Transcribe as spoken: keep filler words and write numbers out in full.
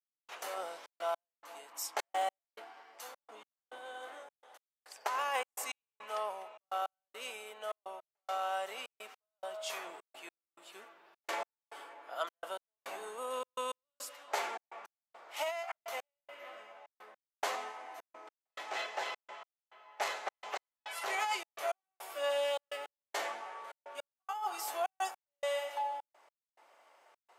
I see nobody, nobody but you, you, you. I'm never used. Hey, hey. Still you're perfect. You're always worth it.